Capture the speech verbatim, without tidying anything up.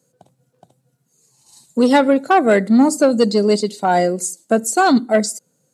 We have recovered most of the deleted files, but some are still